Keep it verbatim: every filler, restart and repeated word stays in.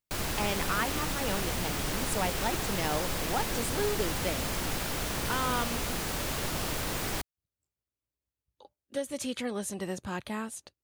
And I have my own opinion, so I'd like to know, what does Lulu think? Um, does the teacher listen to this podcast?